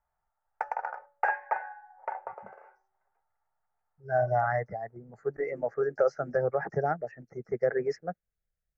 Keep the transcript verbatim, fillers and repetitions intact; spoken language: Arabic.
لا لا، عادي عادي. المفروض المفروض انت اصلا ده تروح تلعب عشان ت- تجري جسمك.